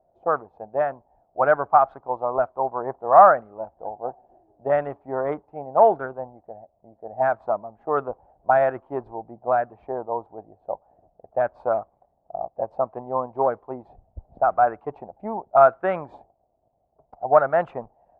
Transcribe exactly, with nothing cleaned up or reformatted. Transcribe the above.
service. And then whatever popsicles are left over, if there are any left over, then if you're eighteen and older, then you can you can have some. I'm sure the Mayetta kids will be glad to share those with you. So if that's uh, uh, if that's something you'll enjoy, please stop by the kitchen. A few uh, things I want to mention.